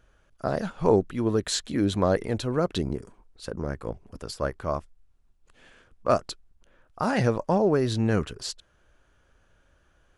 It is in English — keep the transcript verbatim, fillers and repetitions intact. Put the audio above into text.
"I hope you will excuse my interrupting you," said Michael, with a slight cough. "But I have always noticed